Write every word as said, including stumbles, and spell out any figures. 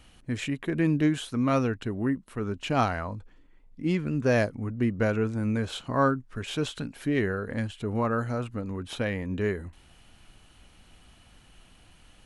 If she could induce the mother to weep for the child, even that would be better than this hard, persistent fear as to what her husband would say and do.